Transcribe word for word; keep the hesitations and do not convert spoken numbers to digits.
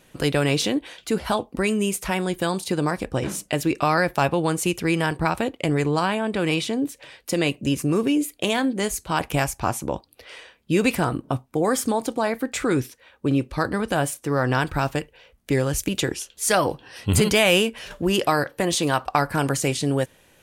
donation to help bring these timely films to the marketplace, as we are a five oh one c three nonprofit and rely on donations to make these movies and this podcast possible. You become a force multiplier for truth when you partner with us through our nonprofit Fearless Features. So mm-hmm. today we are finishing up our conversation with